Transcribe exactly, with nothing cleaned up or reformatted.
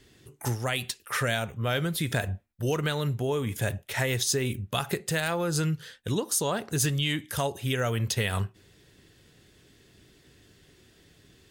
great crowd moments. We've had Watermelon Boy, we've had K F C Bucket Towers, and it looks like there's a new cult hero in town.